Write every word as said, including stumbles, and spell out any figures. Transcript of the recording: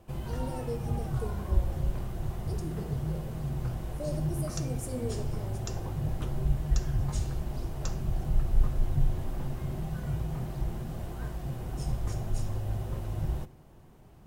I'll now be conducting your interview for the position of senior repair.